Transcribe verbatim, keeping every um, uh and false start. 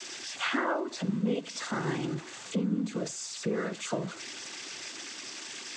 how to make time into a spiritual